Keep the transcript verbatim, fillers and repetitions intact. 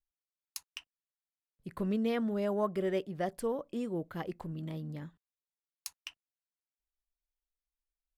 ikũmi na ĩmwe wongerere ithatũ igũka ikũmi na inya.